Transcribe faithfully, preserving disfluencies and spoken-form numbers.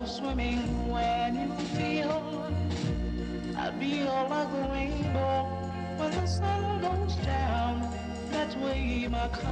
Swimming when you feel I'll be all like a rainbow when the sun goes down. That's where my